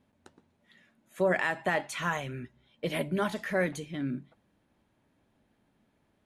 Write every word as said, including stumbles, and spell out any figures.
For at that time it had not occurred to him